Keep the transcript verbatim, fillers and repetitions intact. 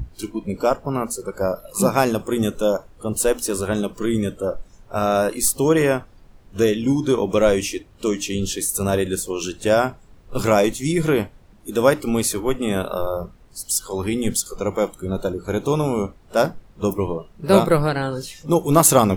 трикутник Карпмана. Це така загально прийнята концепція, загально прийнята е, історія, де люди, обираючи той чи інший сценарій для свого життя, грають в ігри. І давайте ми сьогодні е, з психологинею, психотерапевткою Наталією Харитоновою, та? Доброго. Доброго да? раночку. Ну, у нас ранок.